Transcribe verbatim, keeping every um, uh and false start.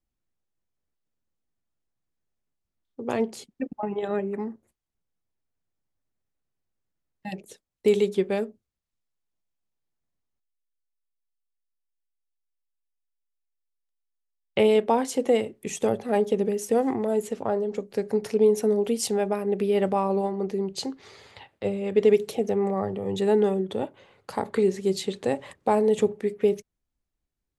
Ben kedi manyağıyım. Evet. Deli gibi. Ee, bahçede üç dört tane kedi besliyorum. Maalesef annem çok takıntılı bir insan olduğu için ve ben de bir yere bağlı olmadığım için. Ee, bir de bir kedim vardı, önceden öldü. Kalp krizi geçirdi. Ben de çok büyük bir etki.